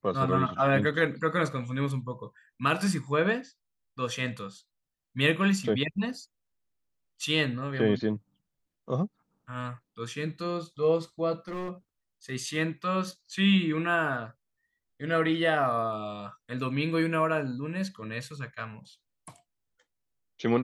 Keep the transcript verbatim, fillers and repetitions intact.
para No, no, cerrar no. los A ver, creo ochocientos. que, creo que nos confundimos un poco. Martes y jueves, doscientos. Miércoles y Sí, viernes, cien, ¿no? sí, Habíamos. cien. Ajá. Ah, doscientos, dos, cuatro, seiscientos. Sí, una, y una orilla ah, el domingo y una hora el lunes, con eso sacamos. Simón.